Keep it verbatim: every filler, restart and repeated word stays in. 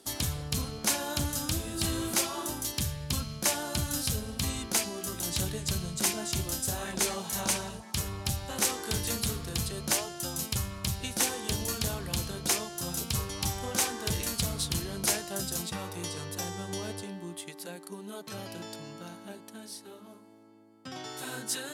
苦恼他的同伴，爱他笑，他真。